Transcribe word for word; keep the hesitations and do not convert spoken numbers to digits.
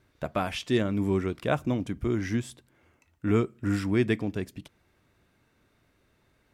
T'as pas acheté un nouveau jeu de cartes, non, tu peux juste le, le jouer dès qu'on t'a expliqué.